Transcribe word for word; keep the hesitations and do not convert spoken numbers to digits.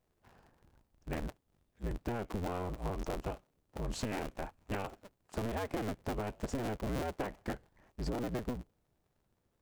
niin, niin työkuva on, on, tota, on sieltä. Ja se oli häkellyttävää, että siellä kun oli lätäkkö, niin se oli niin kuin